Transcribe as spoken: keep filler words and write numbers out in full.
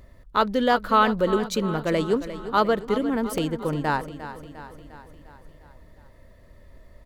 அப்துல்லா கான் பலூச்சின் மகளையும் அவர் திருமணம் செய்து கொண்டார்.